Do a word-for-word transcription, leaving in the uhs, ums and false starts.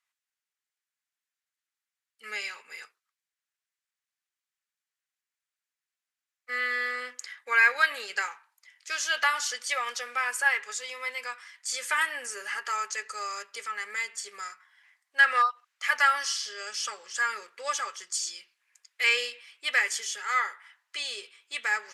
没有没有。嗯，我来问你的，就是当时鸡王争霸赛不是因为那个鸡贩子他到这个地方来卖鸡吗？那么他当时手上有多少只鸡？A 一百七十二，B 一百五